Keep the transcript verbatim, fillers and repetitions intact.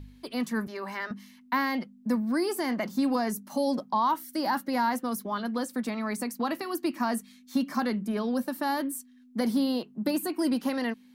interview him. And the reason that he was pulled off the F B I's most wanted list for January sixth, what if it was because he cut a deal with the feds? That he basically became an